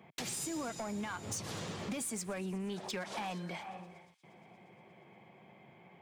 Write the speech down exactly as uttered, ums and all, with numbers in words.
Pursuer or not, this is where you meet your end.